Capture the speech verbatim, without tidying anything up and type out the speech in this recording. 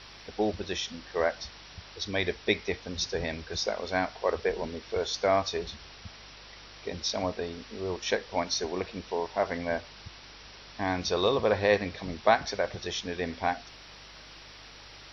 the ball position correct has made a big difference to him, because that was out quite a bit when we first started. Again, some of the real checkpoints that we're looking for, having their hands a little bit ahead and coming back to that position at impact.